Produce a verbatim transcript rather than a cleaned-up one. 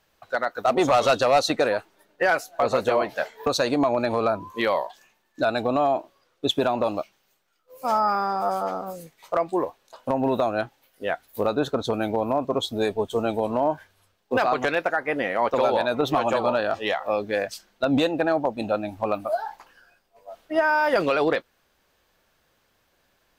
Tapi bahasa Jawa siker ya? Ya, yes, bahasa, bahasa Jawa itu. Terus saya ini mau nenggolan. Iya. Dan nenggono wis pirang tahun, Pak? Ah, rong puluh. rong puluh tahun ya? Ya. Berarti kerja nenggono, terus di bojo nenggono. Nah, bojone teka kene, oh Jawa. Kene terus mau nenggono ya? Iya. Oke. Dan biyen kene apa pindah neng Holland, Pak? Ya, yang golek urip.